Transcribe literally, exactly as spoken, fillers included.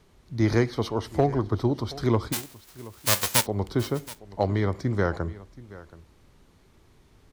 Die reeks was oorspronkelijk bedoeld als trilogie, maar bevat ondertussen al meer dan tien werken.